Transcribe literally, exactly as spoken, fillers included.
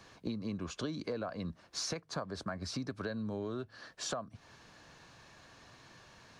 en industri eller en sektor, hvis man kan sige det på den måde, som